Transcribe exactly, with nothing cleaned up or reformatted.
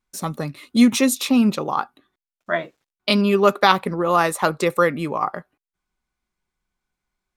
something, you just change a lot. Right. And you look back and realize how different you are.